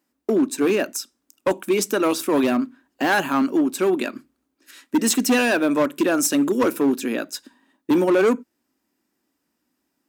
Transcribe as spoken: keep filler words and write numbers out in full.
otrohet. Och vi ställer oss frågan, är han otrogen? Vi diskuterar även vart gränsen går för otrohet. Vi målar upp